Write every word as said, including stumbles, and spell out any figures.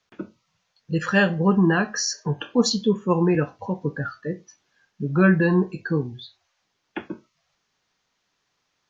Les frères Broadnax ont aussitôt formé leur propre quartet, The Golden Echoes.